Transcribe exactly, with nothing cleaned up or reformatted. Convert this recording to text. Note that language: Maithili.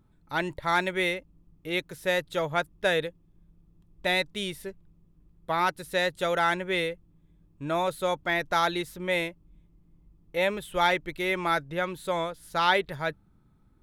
अन्ठानबे, एक सए चौहत्तरि, तैंतीस, पाँच सए चौरानबे, नओ सए पैंतालीसमे एम स्वाइप के माध्यमसँ साठि ह